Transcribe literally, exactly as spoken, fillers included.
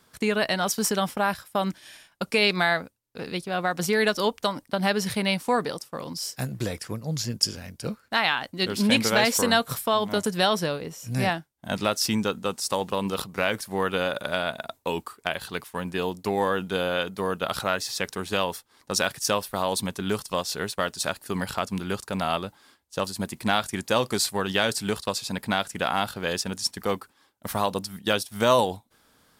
En als we ze dan vragen van, oké, okay, maar weet je wel, waar baseer je dat op? Dan, dan hebben ze geen één voorbeeld voor ons. En het blijkt gewoon onzin te zijn, toch? Nou ja, de, niks wijst voor. in elk geval op ja. dat het wel zo is. Nee. Ja. En het laat zien dat, dat stalbranden gebruikt worden, uh, ook eigenlijk voor een deel door de, door de agrarische sector zelf. Dat is eigenlijk hetzelfde verhaal als met de luchtwassers, waar het dus eigenlijk veel meer gaat om de luchtkanalen. Hetzelfde is met die knaagdieren. Telkens worden juist de luchtwassers en de knaagdieren aangewezen. En het is natuurlijk ook een verhaal dat juist wel